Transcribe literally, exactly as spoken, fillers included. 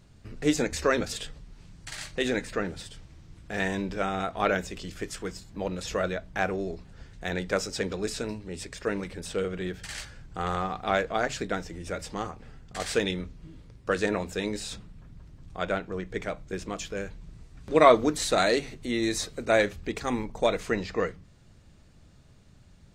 He's an extremist. He's an extremist. And uh, I don't think he fits with modern Australia at all. And he doesn't seem to listen. He's extremely conservative. Uh, I, I actually don't think he's that smart. I've seen him present on things. I don't really pick up there's much there. What I would say is they've become quite a fringe group.